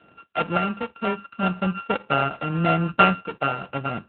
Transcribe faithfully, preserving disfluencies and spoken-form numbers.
Atlantic Coast Conference football and men's basketball events.